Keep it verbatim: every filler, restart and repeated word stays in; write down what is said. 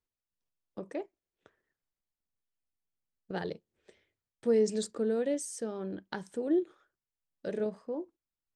¿Ok? Vale. Pues los colores son azul, rojo,